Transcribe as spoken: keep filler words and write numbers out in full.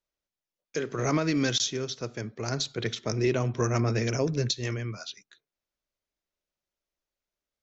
El programa d'immersió està fent plans per expandir a un programa de grau d'ensenyament bàsic.